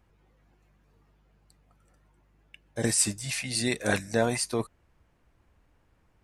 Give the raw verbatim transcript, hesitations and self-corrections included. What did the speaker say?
Elle s'est diffusée à l'aristocratie.